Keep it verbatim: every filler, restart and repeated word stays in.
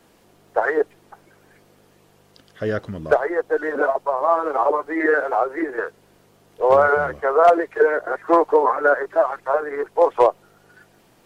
تحية حياكم الله. تحية للأبهان العربية العزيزة، وكذلك أشكركم على إتاحة هذه الفرصة